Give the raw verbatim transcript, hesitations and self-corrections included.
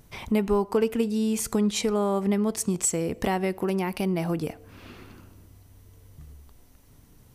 Nebo kolik lidí skončilo v nemocnici právě kvůli nějaké nehodě.